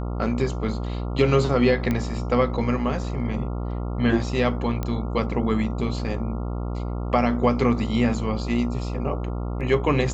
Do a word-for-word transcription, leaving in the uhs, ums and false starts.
Antes, pues, yo no sabía que necesitaba comer más y me, me hacía, pon tú, cuatro huevitos en, para cuatro días o así. Decía, no, pues, yo con esto